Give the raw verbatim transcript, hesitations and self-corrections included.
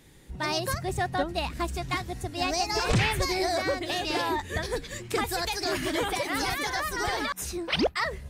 映えスクショ撮ってハッシュタグつぶやけて。血圧がぐるちゃん。血圧がすごい。